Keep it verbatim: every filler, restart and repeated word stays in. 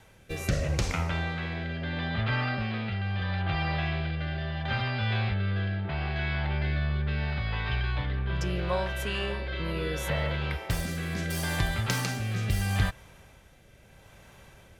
D-Multi Music.